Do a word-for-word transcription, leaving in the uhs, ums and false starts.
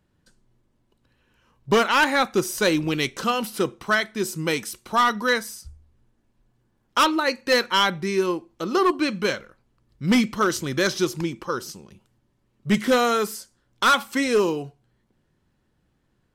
But I have to say, when it comes to practice makes progress, I like that idea a little bit better. Me personally, that's just me personally. Because I feel